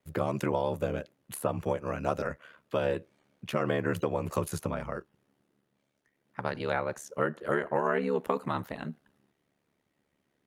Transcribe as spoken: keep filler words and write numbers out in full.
I've gone through all of them at some point or another, but Charmander is the one closest to my heart. How about you, Alex? Or, or or are you a Pokemon fan?